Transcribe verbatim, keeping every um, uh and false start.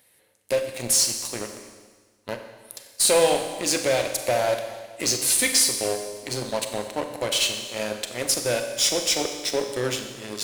that you can see clearly. Right? So, is it bad? It's bad. Is it fixable? Is a much more important question. And to answer that, short, short, short version is